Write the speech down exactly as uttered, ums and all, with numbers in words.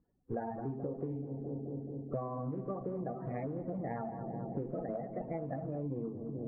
là nicotine. Còn nicotine độc hại như thế nào thì có lẽ các em đã nghe nhiều